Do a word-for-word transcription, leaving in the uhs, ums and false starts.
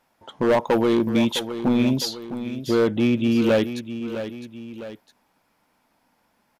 Rockaway Beach, Queens, where Dee Dee liked.